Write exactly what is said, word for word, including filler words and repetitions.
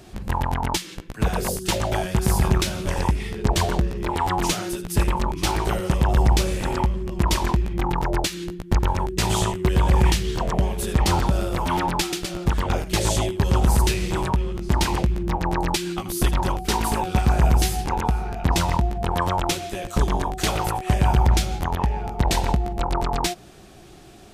Plastic bags in L A, trying to take my girl away. If she really wanted my love, I guess she would've stayed. I'm sick of pretend lies with that cool cuff hair.